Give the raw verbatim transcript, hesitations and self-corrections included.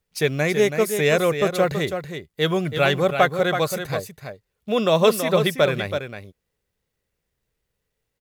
ଚେନ୍ନାଇରେ ଏକ share auto ଚଢ଼େ ଏବଂ ଡ୍ରାଇଭର ପାଖରେ ବସିଥାଏ, ମୁଁ ନ ହସି ରହିପାରେ ନାହିଁ।